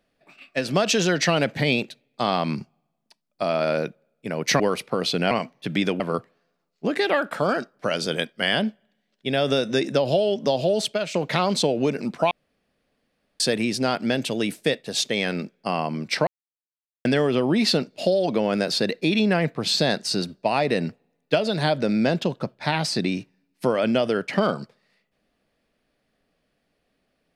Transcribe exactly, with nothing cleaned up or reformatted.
as much as they're trying to paint, um, uh, you know, Trump worst person Trump to be the whatever. Look at our current president, man. You know, the the the whole the whole special counsel wouldn't pro said he's not mentally fit to stand um, trial. And there was a recent poll going that said eighty-nine percent says Biden doesn't have the mental capacity for another term.